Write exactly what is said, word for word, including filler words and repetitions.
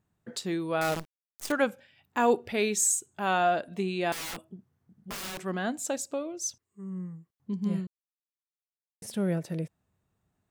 to uh, sort of outpace uh, the uh, wild romance, I suppose. Mm. Mm-hmm. Yeah. Story I'll tell you.